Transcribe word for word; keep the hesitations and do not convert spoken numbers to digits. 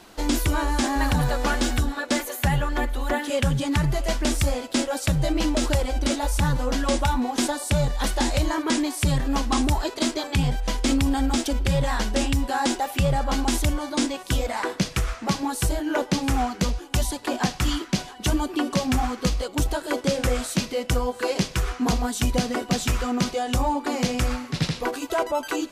Me gusta cuando tú me besas, es lo natural. Quiero llenarte de placer, quiero hacerte mi mujer. Entrelazado lo vamos a hacer hasta el amanecer. Nos vamos a entretener en una noche entera. Venga, esta fiera, vamos a hacerlo donde quiera. Vamos a hacerlo a tu modo. Yo sé que a ti yo no te incomodo. Te gusta que te bese y te toque. Mamacita, despacito, no te aloques. Poquito a poquito